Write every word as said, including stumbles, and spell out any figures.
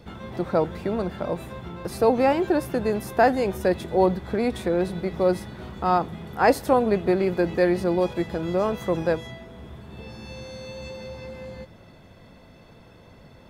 to help human health. So we are interested in studying such odd creatures because uh, I strongly believe that there is a lot we can learn from them.